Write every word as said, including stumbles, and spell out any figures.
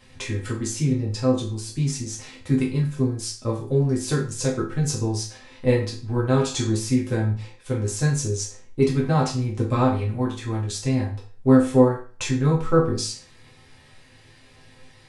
to for receiving intelligible species through the influence of only certain separate principles, and were not to receive them from the senses, it would not need the body in order to understand. Wherefore, to no purpose